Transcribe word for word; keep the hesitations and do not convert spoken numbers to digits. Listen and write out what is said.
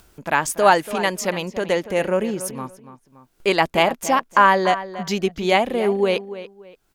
contrasto al finanziamento del terrorismo. E la terza al G D P R U E